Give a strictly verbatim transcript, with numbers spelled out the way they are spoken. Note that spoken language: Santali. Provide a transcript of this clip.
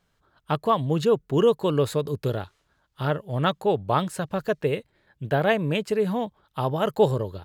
ᱟᱠᱚᱣᱟᱜ ᱢᱩᱡᱟᱹ ᱯᱩᱨᱟᱹ ᱠᱚ ᱞᱚᱥᱚᱫ ᱩᱛᱟᱹᱨᱟ ᱟᱨ ᱚᱱᱟ ᱠᱚ ᱵᱟᱝ ᱥᱟᱯᱷᱟ ᱠᱟᱛᱮ ᱫᱟᱨᱟᱭ ᱢᱮᱪ ᱨᱮᱦᱚᱸ ᱟᱵᱟᱨ ᱠᱚ ᱦᱚᱨᱚᱜᱟ ᱾